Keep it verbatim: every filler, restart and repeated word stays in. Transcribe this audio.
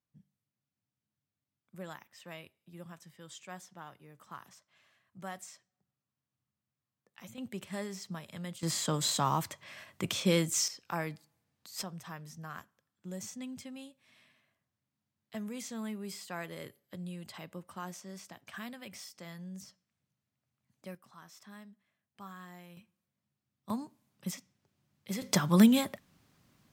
relax, right? You don't have to feel stressed about your class. But I think because my image is so soft, the kids are sometimes not listening to me. And recently we started a new type of classes that kind of extends their class time by, um, is it, is it doubling it?